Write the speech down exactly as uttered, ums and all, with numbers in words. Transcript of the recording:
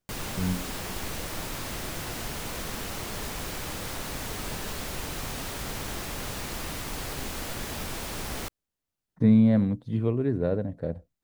Sim, é muito desvalorizada, né, cara?